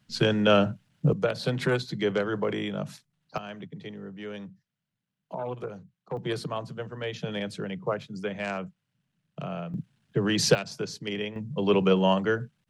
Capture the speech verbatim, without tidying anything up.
It's in uh, the best interest to give everybody enough time to continue reviewing all of the copious amounts of information and answer any questions they have, um, to recess this meeting a little bit longer.